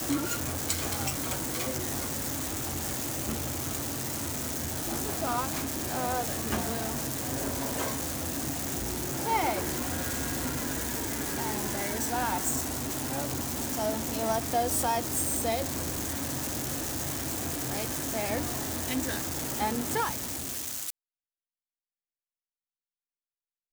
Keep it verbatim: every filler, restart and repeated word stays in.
Uh, okay. And there's that. So you let those sides sit right there. And dry. And dry.